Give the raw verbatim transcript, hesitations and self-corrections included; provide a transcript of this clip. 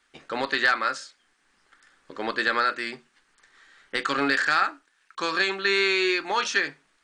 ¿Cómo te llamas? ¿O cómo te llaman a ti? Eh, Korem lecha, Korem li Moshe.